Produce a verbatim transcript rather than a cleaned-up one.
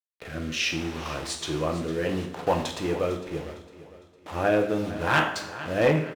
Can she rise to under any quantity of opium? Higher than that, eh?